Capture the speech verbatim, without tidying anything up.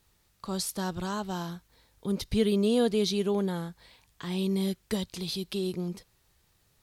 Costa Brava und Pirineo de Girona, eine göttliche Gegend.